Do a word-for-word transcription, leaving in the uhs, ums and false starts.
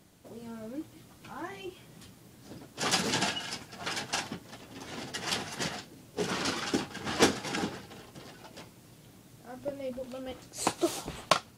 we own. I I've been able to make stuff.